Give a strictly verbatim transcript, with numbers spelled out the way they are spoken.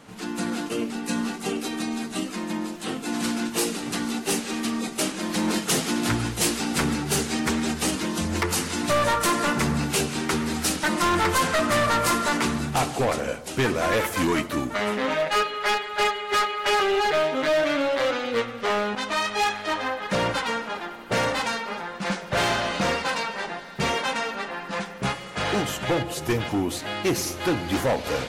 Agora, pela F oito. Os bons tempos estão de volta.